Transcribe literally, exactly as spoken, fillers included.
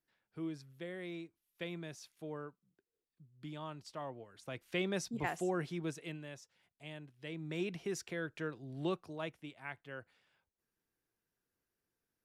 who is very famous for beyond Star Wars, like famous yes. before he was in this, and they made his character look like the actor